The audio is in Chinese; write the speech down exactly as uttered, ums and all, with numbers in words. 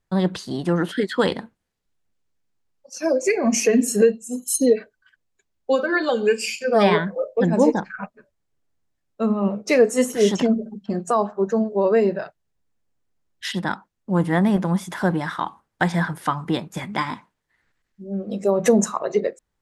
那个皮就是脆脆的。还有这种神奇的机器，我都是冷着吃的。我对呀，我我想去很多的。查查。嗯，这个机器是的，听起来挺造福中国胃的。是的，我觉得那个东西特别好，而且很方便简单。嗯，你给我种草了这个